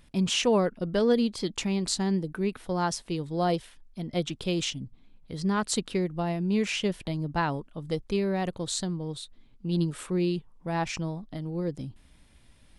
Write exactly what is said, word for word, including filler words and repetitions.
In short, ability to transcend the Greek philosophy of life and education is not secured by a mere shifting about of the theoretical symbols meaning free, rational, and worthy.